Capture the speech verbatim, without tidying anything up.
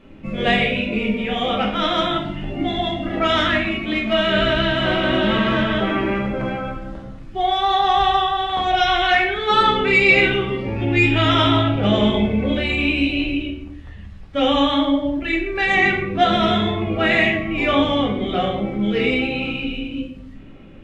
Flame in your heart more brightly burn, for I love you, sweetheart, only. Don't remember when you're lonely.